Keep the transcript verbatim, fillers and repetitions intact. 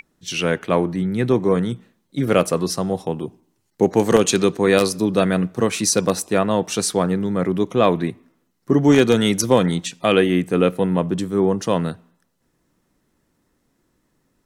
że Klaudii nie dogoni i wraca do samochodu. Po powrocie do pojazdu Damian prosi Sebastiana o przesłanie numeru do Klaudii. Próbuje do niej dzwonić, ale jej telefon ma być wyłączony.